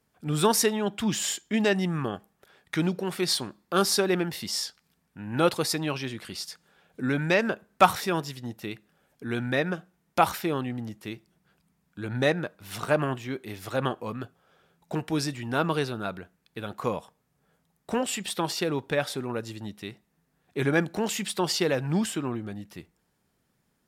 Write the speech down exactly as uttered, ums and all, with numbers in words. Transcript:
Nous enseignons tous unanimement que nous confessons un seul et même Fils, notre Seigneur Jésus-Christ, le même parfait en divinité, le même parfait en humilité, le même vraiment Dieu et vraiment homme, composé d'une âme raisonnable et d'un corps, consubstantiel au Père selon la divinité, et le même consubstantiel à nous selon l'humanité.